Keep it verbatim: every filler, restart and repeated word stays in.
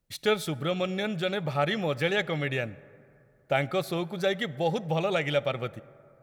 Mister Subramanian ଜଣେ ଭାରି ମଜାଳିଆ କମେଡିଆନ୍ । ତାଙ୍କ ଶୋ'କୁ ଯାଇକି ବହୁତ ଭଲ ଲାଗିଲା, ପାର୍ବତୀ ।